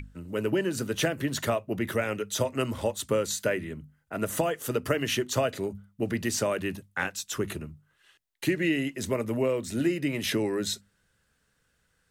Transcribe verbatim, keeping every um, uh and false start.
when the winners of the Champions Cup will be crowned at Tottenham Hotspur Stadium, and the fight for the Premiership title will be decided at Twickenham. Q B E is one of the world's leading insurers.